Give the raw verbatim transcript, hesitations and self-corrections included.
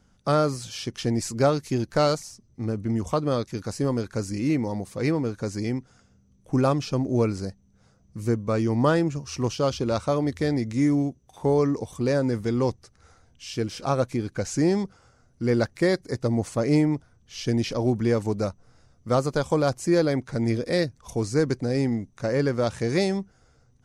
אז שכשנסגר קרקס, במיוחד מהקרקסים המרכזיים או המופעים המרכזיים, כולם שמעו על זה. וביומיים שלושה שלאחר מכן הגיעו כל אוכלי הנבלות של שאר הקרקסים ללקט את המופעים שנשארו בלי עבודה. ואז אתה יכול להציע להם כנראה חוזה בתנאים כאלה ואחרים,